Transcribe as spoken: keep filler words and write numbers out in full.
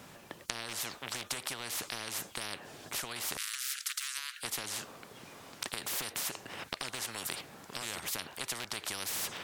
as ridiculous as that choice is to do that, it's as it fits uh, this movie. one hundred percent. It's a ridiculous